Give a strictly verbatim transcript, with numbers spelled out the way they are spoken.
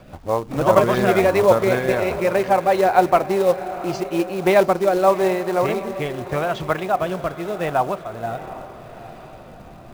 ¿No, ¿No te parece significativo que, que, que Rijkaard vaya al partido y, y, y vea el partido al lado de, de Laurenti? Sí, que el C E O de la Superliga vaya a un partido de la UEFA, de la...